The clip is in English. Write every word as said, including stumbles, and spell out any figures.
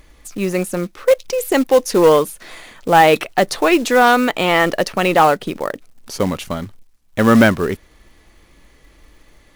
using some pretty simple tools like a toy drum and a twenty dollar keyboard. So much fun. And remember, it